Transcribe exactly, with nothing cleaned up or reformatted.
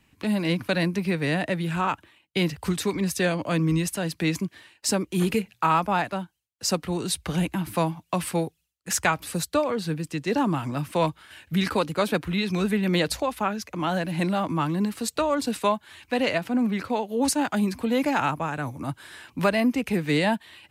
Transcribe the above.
simpelthen ikke, hvordan det kan være, at vi har et kulturministerium og en minister i spidsen, som ikke arbejder, så blodet springer for at få skabt forståelse, hvis det er det, der mangler for vilkår. Det kan også være politisk modvilje, men jeg tror faktisk, at meget af det handler om manglende forståelse for, hvad det er for nogle vilkår, Rosa og hendes kollegaer arbejder under. Hvordan det kan være,